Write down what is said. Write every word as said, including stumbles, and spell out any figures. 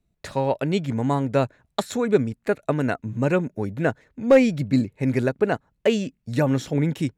ꯊꯥ ꯑꯅꯤꯒꯤ ꯃꯃꯥꯡꯗ ꯑꯁꯣꯏꯕ ꯃꯤꯇꯔ ꯑꯃꯅ ꯃꯔꯝ ꯑꯣꯏꯗꯨꯅ ꯃꯩꯒꯤ ꯕꯤꯜ ꯍꯦꯟꯒꯠꯂꯛꯄꯅ ꯑꯩ ꯌꯥꯝꯅ ꯁꯥꯎꯅꯤꯡꯈꯤ꯫